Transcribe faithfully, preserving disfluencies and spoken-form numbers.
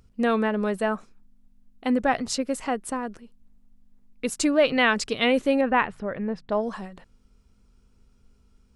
No, mademoiselle. And the Breton shook his head sadly. It's too late now to get anything of that sort in this dull head.